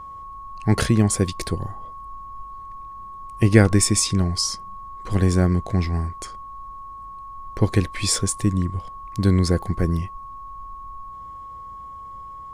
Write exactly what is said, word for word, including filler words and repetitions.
en criant sa victoire, et garder ces silences pour les âmes conjointes, pour qu'elles puissent rester libres de nous accompagner.